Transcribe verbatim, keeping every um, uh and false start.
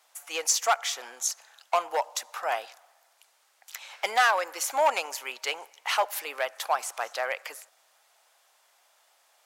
the instructions on what to pray. And now in this morning's reading, helpfully read twice by Derek, because